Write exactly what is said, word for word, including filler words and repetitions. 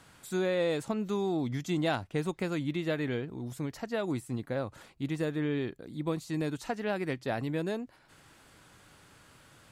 수의 선두 유지냐 계속해서 일 위 자리를 우승을 차지하고 있으니까요. 일 위 자리를 이번 시즌에도 차지를 하게 될지 아니면은